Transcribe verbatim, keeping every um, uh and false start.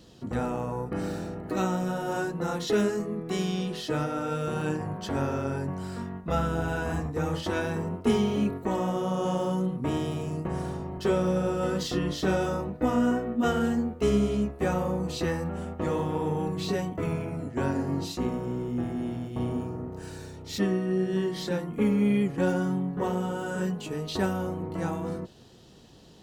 要看那神的圣城，满了神的光明，这是神完满的表现，涌现于人心，使神与人完全相调。